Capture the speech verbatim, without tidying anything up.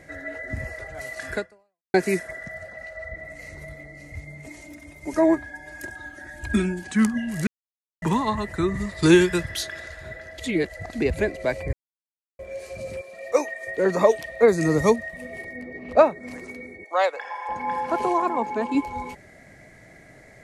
Cut the Matthew. We're going into the apocalypse. Gee, there'll be a fence back here. Oh, there's a hole. There's another hole. Oh, rabbit. Cut the light off, Matthew.